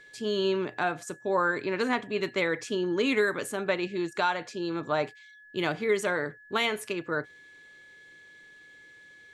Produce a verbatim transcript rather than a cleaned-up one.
team of support. You know, it doesn't have to be that they're a team leader, but somebody who's got a team of like, you know, here's our landscaper.